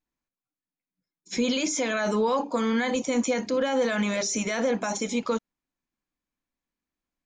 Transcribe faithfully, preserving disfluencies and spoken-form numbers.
Phillips se graduó con una licenciatura de la Universidad del Pacífico Sur.